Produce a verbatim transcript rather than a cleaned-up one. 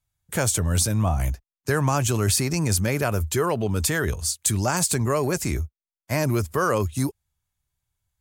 customers in mind. Their modular seating is made out of durable materials to last and grow with you. And with Burrow, you